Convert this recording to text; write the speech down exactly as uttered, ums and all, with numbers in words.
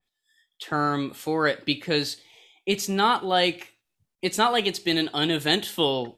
term for it, because it's not like it's not like it's been an uneventful